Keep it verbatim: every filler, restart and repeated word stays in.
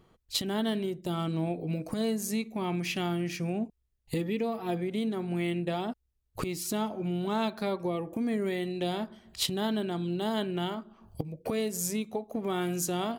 chinana n'itanu umukwezi kwa mushanju ebiro abiri na mwenda kwisa umwaka gwa rukumi rwenda chinana na munana omukwezi ko kubanza